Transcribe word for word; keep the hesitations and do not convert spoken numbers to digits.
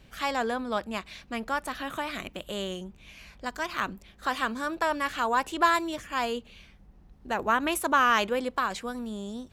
ไข้เราเริ่มลดเนี่ยมันก็จะค่อยๆหายไปเองแล้วก็ถามขอถามเพิ่มเติมนะคะว่าที่บ้านมีใครแบบว่าไม่สบายด้วยหรือเปล่าช่วงนี้